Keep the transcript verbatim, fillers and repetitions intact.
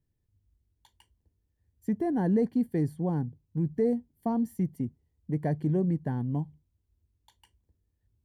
site na Lekki Phase one rute Farm City dị ka kilomita anọ.